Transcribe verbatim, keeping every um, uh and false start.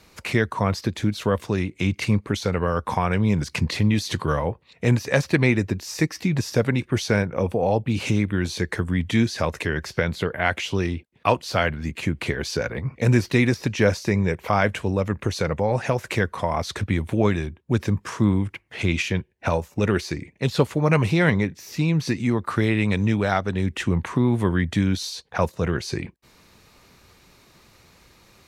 Healthcare constitutes roughly eighteen percent of our economy and it continues to grow. And it's estimated that sixty to seventy percent of all behaviors that could reduce healthcare expense are actually outside of the acute care setting. And there's data suggesting that five to eleven percent of all healthcare costs could be avoided with improved patient health literacy. And so from what I'm hearing, it seems that you are creating a new avenue to improve or reduce health literacy.